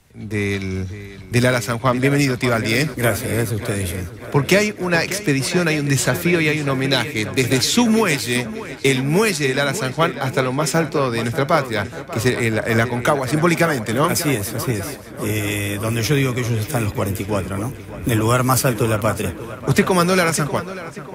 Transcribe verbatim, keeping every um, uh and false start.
del, del Ala San Juan. Bienvenido, Tibaldi, ¿eh? Gracias, gracias a ustedes. Porque hay una expedición, hay un desafío y hay un homenaje desde su muelle, el muelle del Ala San Juan, hasta lo más alto de nuestra patria, que es el, el Aconcagua, simbólicamente, ¿no? Así es, así es. Eh, donde yo digo que ellos están los cuarenta y cuatro, ¿no? En el lugar más alto de la patria. ¿Usted comandó el Ala San Juan?